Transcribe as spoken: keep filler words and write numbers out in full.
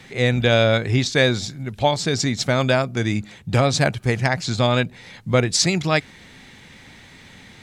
And uh, he says, Paul says he's found out that he does have to pay taxes on it, but it seems like